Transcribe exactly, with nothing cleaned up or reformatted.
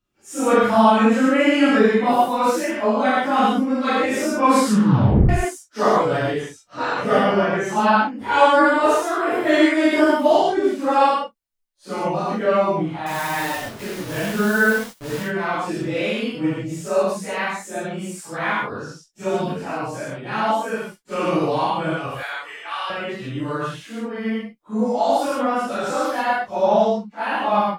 Silicon and germanium, they make buffalo stick electrons moving like they're supposed to. Yes! Drop it like it's hot, drop it like it's hot. Power and mustard, maybe make their voltage drop. So a month ago, we had Denver. We're here now today with the Substack seventy Scrappers. Dylan Patel seventy Analysis, Dodo Longman of Fabricated Knowledge, and yours truly, who also runs a Substack called Padlock.